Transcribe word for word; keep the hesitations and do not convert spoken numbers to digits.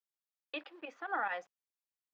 It can be summarized